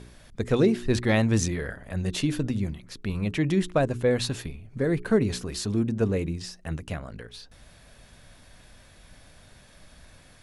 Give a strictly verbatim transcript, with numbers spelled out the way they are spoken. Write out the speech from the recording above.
The Caliph, his Grand Vizier, and the chief of the eunuchs, being introduced by the fair Safie, very courteously saluted the ladies and the calendars.